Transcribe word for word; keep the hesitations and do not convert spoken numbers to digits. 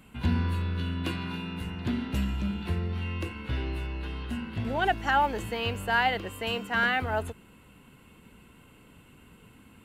You want to pedal on the same side at the same time, or else